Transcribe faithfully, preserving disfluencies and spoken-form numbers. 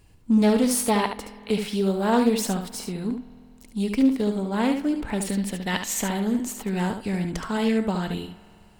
Notice that if you allow yourself to, you can feel the lively presence of that silence throughout your entire body.